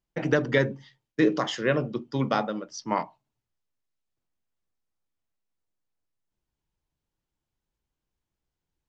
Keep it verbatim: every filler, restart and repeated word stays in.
ده بجد تقطع شريانك بالطول بعد ما تسمعه.